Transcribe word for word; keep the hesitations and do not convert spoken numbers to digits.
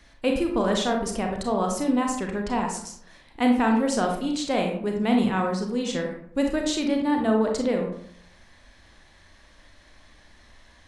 A pupil as sharp as Capitola soon mastered her tasks, and found herself each day with many hours of leisure, with which she did not know what to do.